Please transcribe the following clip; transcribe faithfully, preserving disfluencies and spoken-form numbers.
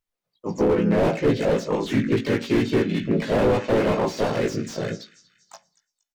Sowohl nördlich als auch südlich der Kirche liegen Gräberfelder aus der Eisenzeit.